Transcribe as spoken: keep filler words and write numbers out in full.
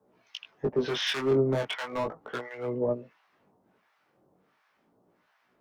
It is a civil matter, not a criminal one.